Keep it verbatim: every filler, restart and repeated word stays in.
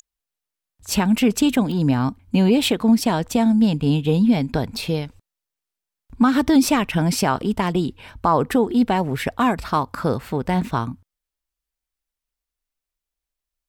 强制接种疫苗，纽约市公校将面临人员短缺。曼哈顿下城小意大利保住一百五十二套可负担房。